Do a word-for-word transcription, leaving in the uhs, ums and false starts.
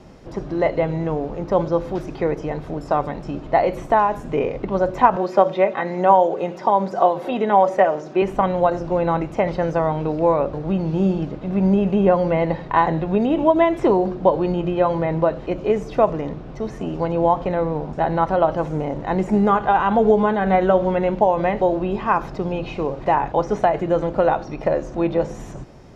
to let them know in terms of food security and food sovereignty, that it starts there. It was a taboo subject, and now in terms of feeding ourselves based on what is going on, the tensions around the world, we need we need the young men, and we need women too, but we need the young men. But it is troubling to see when you walk in a room that not a lot of men, and it's not, I'm a woman and I love women empowerment, but we have to make sure that our society doesn't collapse because we're just